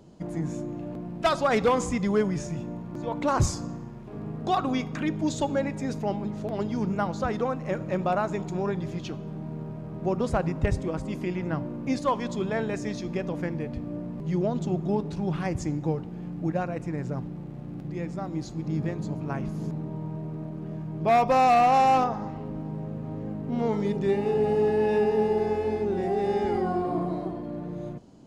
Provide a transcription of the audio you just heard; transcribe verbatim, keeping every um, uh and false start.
That's why he don't see the way we see. It's your class. God will cripple so many things from, from you now, so you don't embarrass him tomorrow in the future. But those are the tests you are still failing now. Instead of you to learn lessons, you get offended. You want to go through heights in God without writing exam. The exam is with the events of life. Baba, Mommy